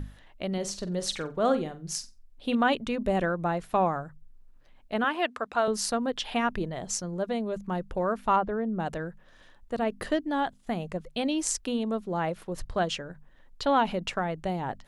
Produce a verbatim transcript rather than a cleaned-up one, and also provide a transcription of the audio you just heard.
And as to Mister Williams, he might do better by far. And I had proposed so much happiness in living with my poor father and mother that I could not think of any scheme of life with pleasure till I had tried that.